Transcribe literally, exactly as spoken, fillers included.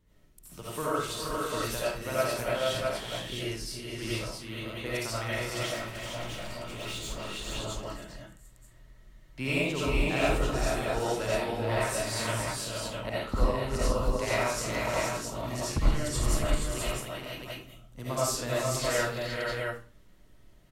The first is that the investigation is based on the angel never that old that old access and clothes of dancing and his appearance was like lightning. It must have been terrible.